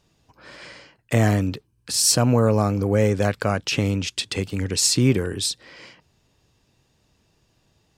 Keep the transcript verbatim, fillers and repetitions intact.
And somewhere along the way, that got changed to taking her to Cedars.